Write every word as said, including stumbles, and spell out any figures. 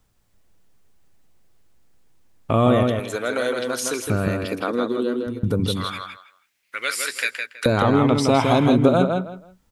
اه يعني من زمان وهي بتمثل، فيعني كانت عامله دور جامد جدا بصراحه. فبس كانت عامله نفسها حامل بقى.